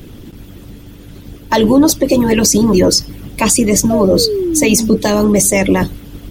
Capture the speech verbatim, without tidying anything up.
Algunos pequeñuelos indios, casi desnudos, se disputaban mecerla.